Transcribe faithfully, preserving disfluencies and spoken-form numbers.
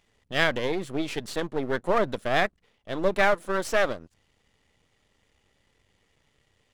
Nowadays, we should simply record the fact and look out for a seventh.